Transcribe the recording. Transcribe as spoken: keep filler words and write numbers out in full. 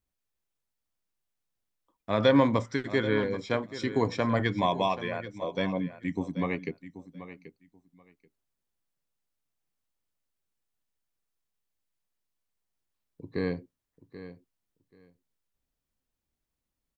انا دايما بفتكر هشام شيكو وهشام ماجد مع بعض يعني، فدايما بيجوا في دماغي كده. اوكي.